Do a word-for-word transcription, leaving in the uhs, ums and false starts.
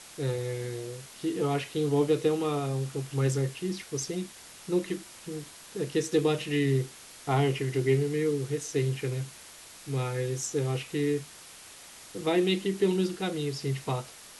é, que eu acho que envolve até uma, um campo mais artístico, assim, no que, é que esse debate de arte, videogame é meio recente, né? Mas eu acho que vai meio que pelo mesmo caminho, assim, de fato.